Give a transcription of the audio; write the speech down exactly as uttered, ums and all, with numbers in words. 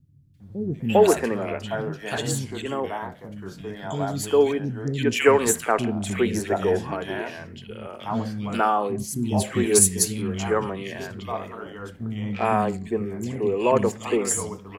Overthinking just, you know, so it, your journey started three years ago, Hadi, and uh, now it's been three years since you're in Germany, and uh, you've been through a lot of things.